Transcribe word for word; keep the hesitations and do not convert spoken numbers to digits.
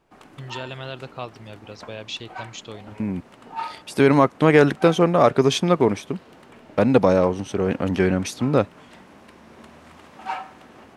Güncellemelerde kaldım ya biraz. Bayağı bir şey eklenmişti oyuna. Hmm. İşte benim aklıma geldikten sonra arkadaşımla konuştum. Ben de bayağı uzun süre önce oynamıştım da.